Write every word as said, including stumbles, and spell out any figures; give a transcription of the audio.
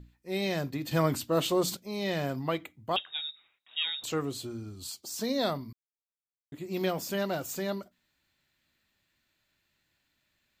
and detailing specialist, and Mike Bob Services. Sam, you can email Sam at sam